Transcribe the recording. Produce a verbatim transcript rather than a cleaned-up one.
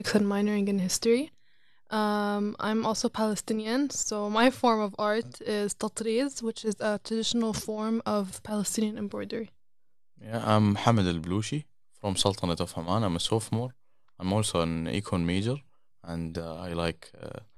said minoring in history. Um, I'm also Palestinian, so my form of art is tatriz, which is a traditional form of Palestinian embroidery. Yeah, I'm Hamid Al-Blushi from Sultanate of Oman. I'm a sophomore. I'm also an econ major, and uh, I like uh,